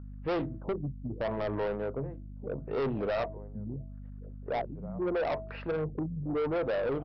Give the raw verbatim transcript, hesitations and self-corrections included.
Ve çok güçlü insanlarla oynuyordum. elli lira oynuyordum. Yani böyle altmış lira oluyor da